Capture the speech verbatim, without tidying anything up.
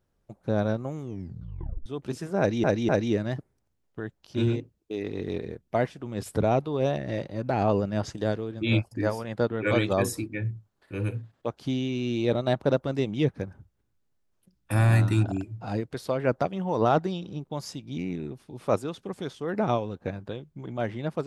Cara, não. Eu precisaria, precisaria, né? Porque Uhum. eh, parte do mestrado é, é, é da aula, né? Auxiliar, orien- Isso, auxiliar isso. orientador com as Geralmente é aulas. assim, né? Uhum. Só que era na época da pandemia, cara. Ah, Ah, entendi. aí o pessoal já estava enrolado em, em conseguir f- fazer os professores da aula, cara. Então, imagina fazer